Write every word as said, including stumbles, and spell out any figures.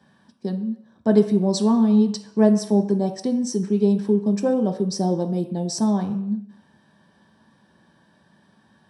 But if he was right, Ransford the next instant regained full control of himself and made no sign.